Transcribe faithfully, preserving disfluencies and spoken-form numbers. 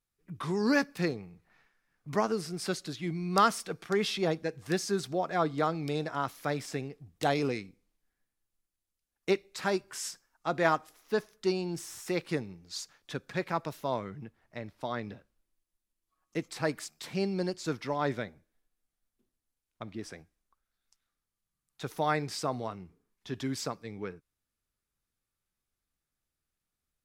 gripping. Brothers and sisters, you must appreciate that this is what our young men are facing daily. It takes about fifteen seconds to pick up a phone and find it. It takes ten minutes of driving, I'm guessing, to find someone to do something with.